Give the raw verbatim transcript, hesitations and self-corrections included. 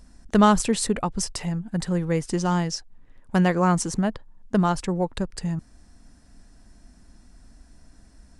The master stood opposite to him until he raised his eyes. When their glances met, the master walked up to him.